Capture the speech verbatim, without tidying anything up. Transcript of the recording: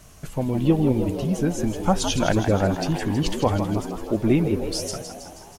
Formulierungen wie diese sind fast schon eine Garantie für nicht vorhandenes Problembewusstsein.